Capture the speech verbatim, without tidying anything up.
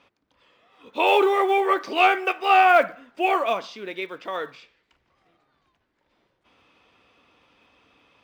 Hodor will reclaim the flag for... Oh, shoot, I gave her charge.